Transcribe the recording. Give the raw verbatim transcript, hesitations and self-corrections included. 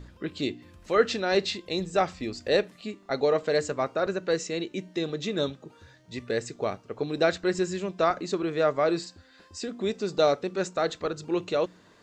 Porque Fortnite em desafios. Epic agora oferece avatares da P S N e tema dinâmico de P S quatro. A comunidade precisa se juntar e sobreviver a vários circuitos da tempestade para desbloquear